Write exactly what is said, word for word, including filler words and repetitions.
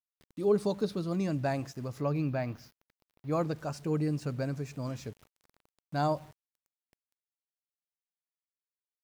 The old focus was only on banks. They were flogging banks. You're the custodians for beneficial ownership. Now,